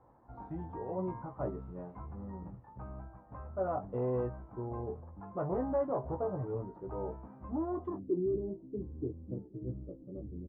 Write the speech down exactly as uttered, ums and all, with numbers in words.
非常に高いですね。うん、ただ、えー、っと、まあ、年代では個体差にもよるんですけど、もうちょっと入連していって使ってほしかったなと思